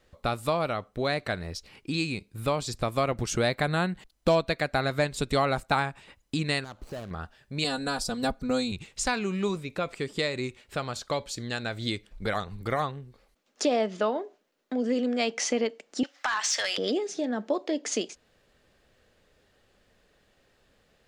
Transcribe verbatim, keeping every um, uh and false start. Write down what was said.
τα δώρα που έκανες ή δώσεις τα δώρα που σου έκαναν, τότε καταλαβαίνεις ότι όλα αυτά είναι ένα ψέμα. Μια ανάσα, μια πνοή. Σαν λουλούδι κάποιο χέρι θα μας κόψει μια ναυγή. Γκραν, γκραν. Και εδώ μου δίνει μια εξαιρετική πάσα ο Ηλίας για να πω το εξής.